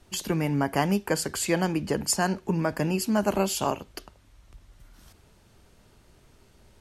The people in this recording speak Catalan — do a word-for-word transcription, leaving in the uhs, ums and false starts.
Instrument mecànic que s'acciona mitjançant un mecanisme de ressort.